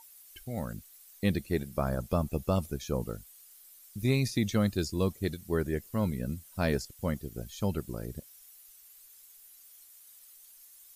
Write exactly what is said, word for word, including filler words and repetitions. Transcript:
torn, indicated by a bump above the shoulder. The A C joint is located where the acromion, highest point of the shoulder blade,